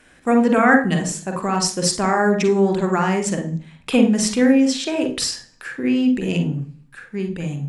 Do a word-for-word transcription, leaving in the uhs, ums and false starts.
From the darkness across the star-jeweled horizon came mysterious shapes, creeping, creeping.